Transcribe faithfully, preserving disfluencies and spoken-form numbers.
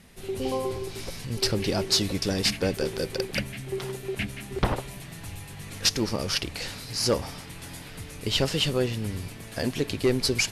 Jetzt kommen die Abzüge gleich. Bäh, bäh, bäh, bäh. Stufenaufstieg. So. Ich hoffe, ich habe euch einen Einblick gegeben zum Spiel.